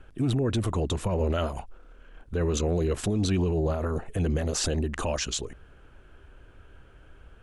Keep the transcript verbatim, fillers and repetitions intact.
It was more difficult to follow now. There was only a flimsy little ladder, and the men ascended cautiously.